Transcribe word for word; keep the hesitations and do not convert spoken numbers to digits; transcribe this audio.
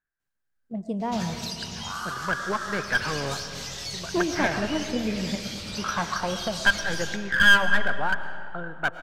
มันกินได้ไหมเหมือนเหมือนอ้วกเด็กอะเธอมันแสบแล้วมันกินยังไงคือเขาเขาคงตั้งใจจะบี้ข้าวให้แบบว่าเออแบบ